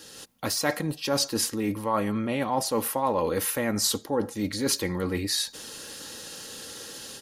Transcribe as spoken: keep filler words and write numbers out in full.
A second Justice League volume may also follow if fans support the existing release.